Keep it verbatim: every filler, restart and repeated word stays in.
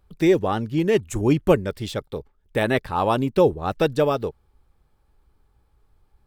તે વાનગીને જોઈ પણ નથી શકતો, તેને ખાવાની તો વાત જ જવા દો.